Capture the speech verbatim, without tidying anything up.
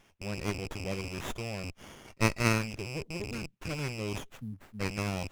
weren't able to weather this storm. And, and what, what we're telling those troops right now